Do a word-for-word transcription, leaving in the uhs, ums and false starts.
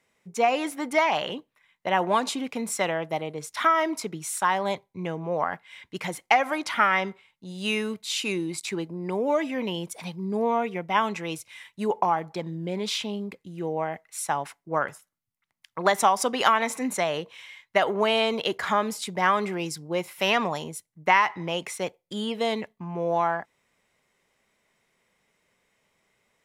Today is the day that I want you to consider that it is time to be silent no more, because every time you choose to ignore your needs and ignore your boundaries, you are diminishing your self-worth. Let's also be honest and say that when it comes to boundaries with families, that makes it even more